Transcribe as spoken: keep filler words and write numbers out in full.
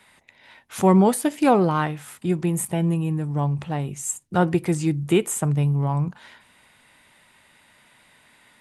For most of your life, you've been standing in the wrong place, not because you did something wrong,